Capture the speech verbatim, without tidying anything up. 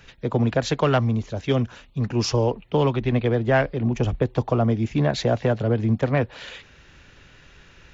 eh, comunicarse con la administración, incluso todo lo que tiene que ver ya en muchos aspectos con la medicina se hace a través de Internet.